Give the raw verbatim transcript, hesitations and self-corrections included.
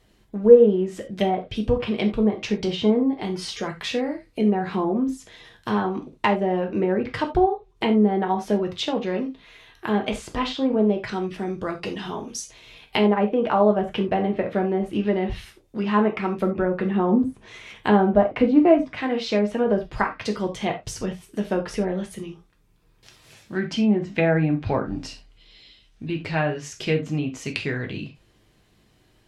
ways that people can implement tradition and structure in their homes um, as a married couple and then also with children, uh, especially when they come from broken homes. And I think all of us can benefit from this, even if we haven't come from broken homes. Um, but could you guys kind of share some of those practical tips with the folks who are listening? Routine is very important because kids need security.